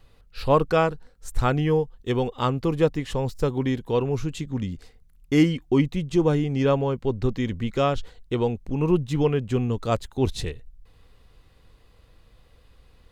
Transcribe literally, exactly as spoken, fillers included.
সরকার, স্থানীয় এবং আন্তর্জাতিক সংস্থাগুলির কর্মসূচিগুলি এই ঐতিহ্যবাহী নিরাময় পদ্ধতির বিকাশ এবং পুনরুজ্জীবনের জন্য কাজ করছে।